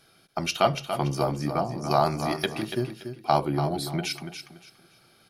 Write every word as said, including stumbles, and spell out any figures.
Am Strand von Sansibar sahen sie etliche Pavillons mit Stuck.